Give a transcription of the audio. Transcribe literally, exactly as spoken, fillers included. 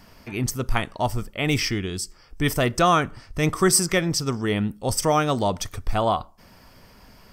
into the paint off of any shooters, but if they don't, then Chris is getting to the rim or throwing a lob to Capella.